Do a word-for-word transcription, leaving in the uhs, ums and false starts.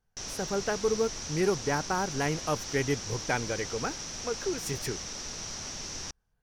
सफलतापूर्वक मेरो व्यापार लाइन अफ क्रेडिट भुक्तान गरेकोमा म खुसी छु।